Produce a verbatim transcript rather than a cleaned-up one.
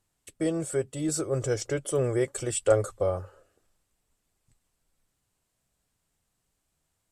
Ich bin für diese Unterstützung wirklich dankbar.